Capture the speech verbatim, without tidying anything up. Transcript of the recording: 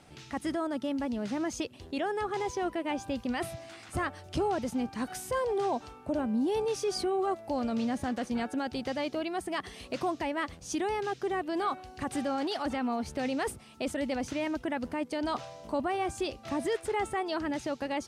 活動の現場にお邪魔し、いろんなお話をお伺いしていきます。さあ今日はですね、たくさんのこれは三重西小学校の皆さんたちに集まっていただいておりますが、え今回は城山クラブの活動にお邪魔をしております。えそれでは城山クラブ会長の小林和貫さんにお話をお伺いし